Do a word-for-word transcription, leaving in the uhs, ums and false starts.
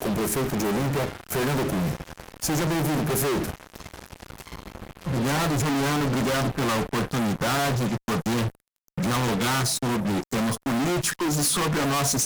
com o prefeito de Olímpia, Fernando Cunha. Seja bem-vindo, prefeito. Obrigado, Juliano. Obrigado pela oportunidade de poder dialogar sobre temas políticos e sobre a nossa